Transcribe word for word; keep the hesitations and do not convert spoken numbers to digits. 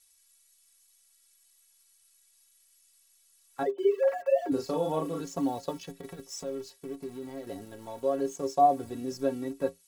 أكيد. بس هو برضه لسه ما وصلش فكرة السايبر سيكيورتي دي نهائي، لأن الموضوع لسه صعب بالنسبة إن أنت